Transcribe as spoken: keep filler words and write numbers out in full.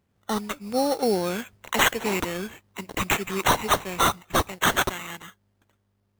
Um, more ore, excavators, and contributes his version of Spencer's Diana.